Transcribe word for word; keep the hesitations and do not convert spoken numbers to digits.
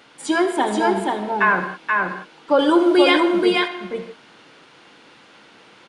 Sion Salmon, Sion Salmon, Ar, Ar, Columbia, Columbia,